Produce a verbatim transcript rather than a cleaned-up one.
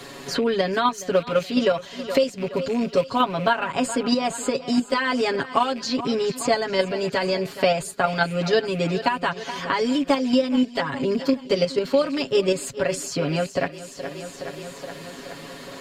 sul nostro profilo facebook punto com barra sbs Italian. Oggi inizia la Melbourne Italian Festa, una due giorni dedicata all'italianità in tutte le sue forme ed espressioni. Oltre